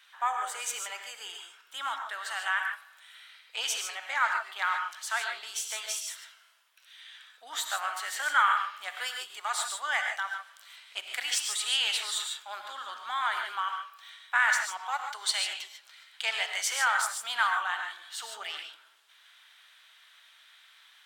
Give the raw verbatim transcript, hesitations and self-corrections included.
Pauluse esimene kiri Timoteusele, esimene peatükk ja salm viisteist. Ustav on see sõna ja kõigiti vastu võetav, et Kristus Jeesus on tulnud maailma päästma patuseid, kellede seast mina olen suurim.